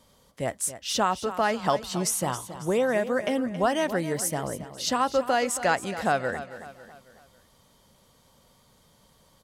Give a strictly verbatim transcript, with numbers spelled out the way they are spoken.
That's Shopify helps you sell wherever and whatever you're selling. Shopify's got you covered.